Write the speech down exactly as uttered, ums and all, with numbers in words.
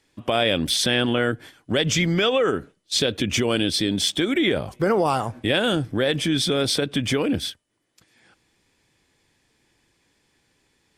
by Adam Sandler. Reggie Miller set to join us in studio. It's been a while. Yeah, Reg is uh, set to join us.